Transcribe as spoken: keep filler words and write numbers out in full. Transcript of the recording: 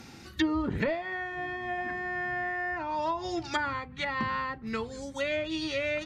to hell. Oh my God, no way.